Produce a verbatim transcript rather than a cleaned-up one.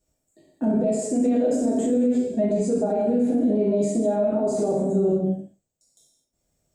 Am besten wäre es natürlich, wenn diese Beihilfen in den nächsten Jahren auslaufen würden.